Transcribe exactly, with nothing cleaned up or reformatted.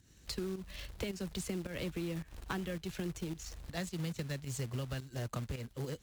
to tenth of December every year under different themes. As you mentioned, that is a global uh, campaign.